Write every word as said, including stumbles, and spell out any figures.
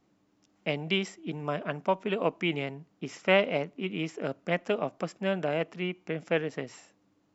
And this, in my unpopular opinion, is fair as it is a matter of personal dietary preferences